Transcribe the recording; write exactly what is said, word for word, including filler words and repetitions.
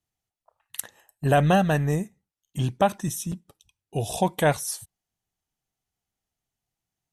La même année, il participe au Rocker's Fest.